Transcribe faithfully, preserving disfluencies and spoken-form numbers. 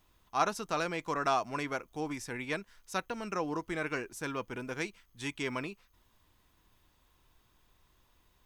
அரசு தலைமை கொறடா முனைவர் கோவி செழியன், சட்டமன்ற உறுப்பினர்கள் செல்வ பெருந்தகை, ஜி கே மணி,